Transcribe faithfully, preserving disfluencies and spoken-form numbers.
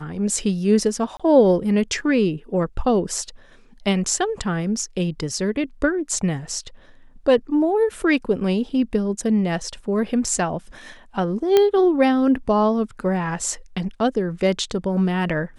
Sometimes he uses a hole in a tree or post, and sometimes a deserted bird's nest. But more frequently he builds a nest for himself, a little round ball of grass and other vegetable matter.